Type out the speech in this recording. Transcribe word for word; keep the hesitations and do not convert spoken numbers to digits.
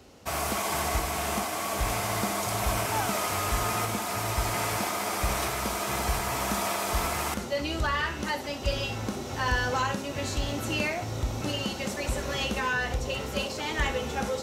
The new lab has been getting a lot of new machines here. We just recently got a tape station. I've been troubleshooting